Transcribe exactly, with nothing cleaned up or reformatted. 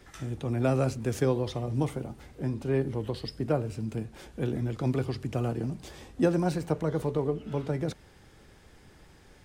eh, toneladas de C O dos a la atmósfera entre los dos hospitales, entre el, en el complejo hospitalario, ¿no? Y además esta placa fotovoltaica